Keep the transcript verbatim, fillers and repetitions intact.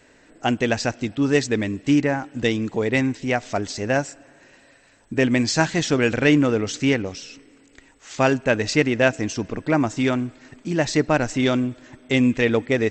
ante las actitudes de mentira, de incoherencia, falsedad, del mensaje sobre el reino de los cielos, falta de seriedad en su proclamación y la separación entre lo que